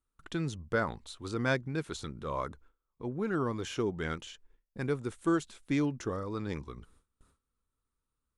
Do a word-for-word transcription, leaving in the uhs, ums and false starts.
Buckton's Bounce was a magnificent dog, a winner on the show bench, and of the first field trial in England.